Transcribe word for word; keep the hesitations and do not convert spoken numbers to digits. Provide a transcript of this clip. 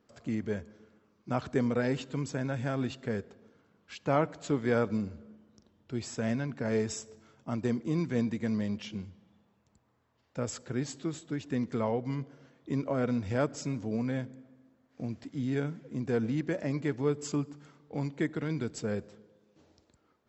gebe, nach dem Reichtum seiner Herrlichkeit, stark zu werden durch seinen Geist an dem inwendigen Menschen, dass Christus durch den Glauben in euren Herzen wohne und ihr in der Liebe eingewurzelt und gegründet seid.